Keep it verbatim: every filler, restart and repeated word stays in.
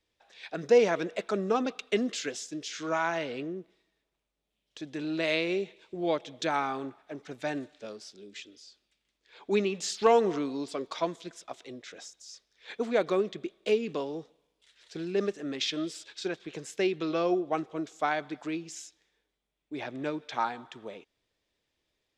And they have an economic interest in trying to delay, water down, and prevent those solutions. We need strong rules on conflicts of interests if we are going to be able to limit emissions so that we can stay below one point five degrees. We have no time to wait.